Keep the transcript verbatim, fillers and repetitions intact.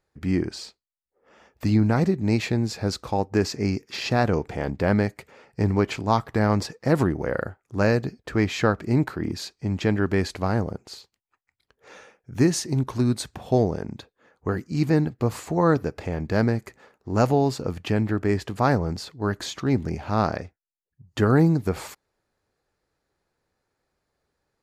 abuse. The United Nations has called this a shadow pandemic in which lockdowns everywhere led to a sharp increase in gender-based violence. This includes Poland, where even before the pandemic, levels of gender-based violence were extremely high. During the